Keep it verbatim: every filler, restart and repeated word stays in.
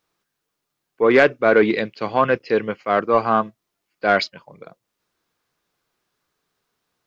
باید برای امتحان ترم فردا هم درس میخوندم